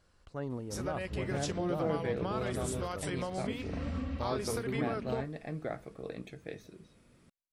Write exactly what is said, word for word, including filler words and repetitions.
Sada neki igrači moraju da malo odmaraju, za situaciju imamo mi, ali Srbi imaju to. And graphical interfaces.